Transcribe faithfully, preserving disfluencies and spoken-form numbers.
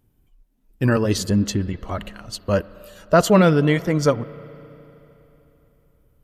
interlaced into the podcast. But that's one of the new things that